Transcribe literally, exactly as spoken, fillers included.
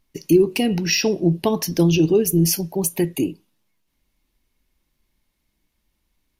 et aucun bouchon ou pente dangereuse ne sont constatés.